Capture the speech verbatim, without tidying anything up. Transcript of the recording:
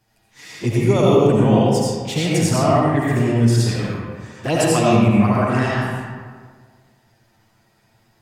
If you have open roles, chances are you're feeling this too. That's why you need Rocket Half.